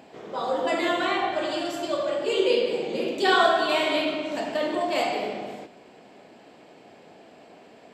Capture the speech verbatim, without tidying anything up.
Bowl बना हुआ है और ये उसके ऊपर की लिड है। लिड क्या होती है? लिड ढक्कन को कहते हैं।